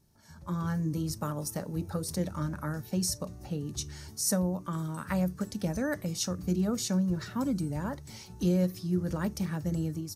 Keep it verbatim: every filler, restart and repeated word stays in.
on these bottles that we posted on our Facebook page. So uh, I have put together a short video showing you how to do that. If you would like to have any of these